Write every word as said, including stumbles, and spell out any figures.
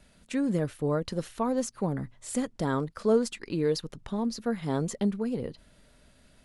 Drew, therefore, to the farthest corner, sat down, closed her ears with the palms of her hands, and waited.